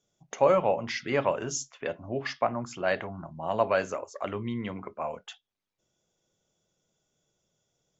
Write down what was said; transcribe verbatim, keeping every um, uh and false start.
teurer und schwerer ist, werden Hochspannungsleitungen normalerweise aus Aluminium gebaut.